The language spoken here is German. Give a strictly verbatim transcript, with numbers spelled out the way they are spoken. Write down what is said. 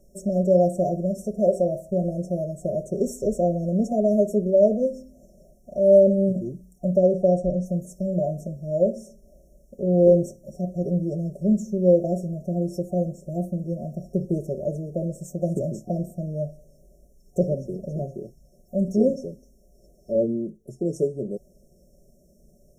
Jetzt meinte er, dass er Agnostiker ist, aber früher meinte er, dass er Atheist ist, aber meine Mutter war halt so gläubig. Ähm, mhm. Und dadurch war es halt nicht so ein Zwang bei uns im Haus. Und ich habe halt irgendwie in der Grundschule, weiß ich noch, da habe ich so vor dem Schlafen gehen einfach gebetet. Also dann ist es so ganz entspannt von mir drin. Okay. Und du? Ähm, ich bin tatsächlich